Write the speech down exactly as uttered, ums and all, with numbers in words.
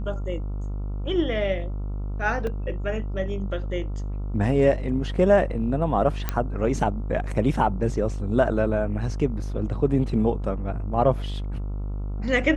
بغداد. ايه اللي في عهده اتبنت مدينة بغداد؟ ما هي المشكله ان انا ما اعرفش حد الرئيس عب... خليفه عباسي اصلا. لا لا لا، انا هسكيب السؤال ده، خدي انت النقطه، ما ما اعرفش. احنا كده